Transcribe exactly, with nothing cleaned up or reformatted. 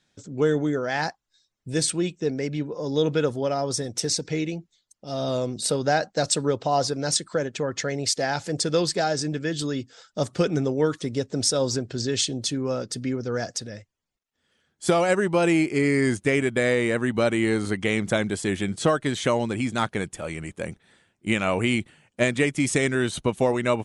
where we were at this week than maybe a little bit of what I was anticipating. Um, so that that's a real positive, and that's a credit to our training staff and to those guys individually of putting in the work to get themselves in position to, uh, to be where they're at today. So everybody is day-to-day. Everybody is a game-time decision. Sark has shown that he's not going to tell you anything. You know, he and J T Sanders, before we know